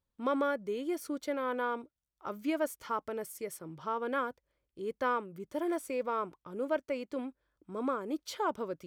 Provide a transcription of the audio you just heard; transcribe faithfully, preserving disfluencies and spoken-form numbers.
मम देयसूचनानाम् अव्यवस्थापनस्य सम्भावनात् एतां वितरणसेवाम् अनुवर्तयितुं मम अनिच्छा भवति।